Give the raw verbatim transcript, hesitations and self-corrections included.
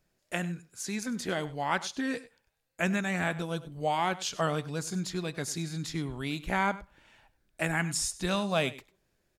And season two, I watched it, and then I had to like watch or like listen to like a season two recap, and I'm still like